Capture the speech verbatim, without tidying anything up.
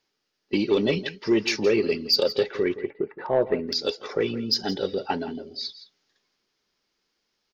The ornate bridge railings are decorated with carvings of cranes and other animals.